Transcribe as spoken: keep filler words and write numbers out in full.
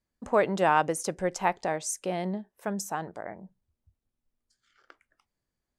important job is to protect our skin from sunburn.